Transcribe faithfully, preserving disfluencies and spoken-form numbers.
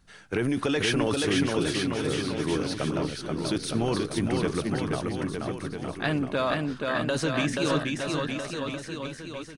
Revenue collection Revenue also, collection collection also, the road has come down. So it's more into development now. And, uh, and, uh, and does a D C or D C or D C or D C or D C